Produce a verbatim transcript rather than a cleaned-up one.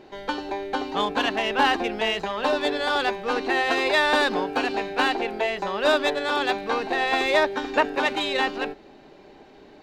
Mon père a fait bâtir une maison, le vide dans la bouteille. Mon père a fait bâtir une maison, le vide dans la bouteille. La femme a dit la trappe.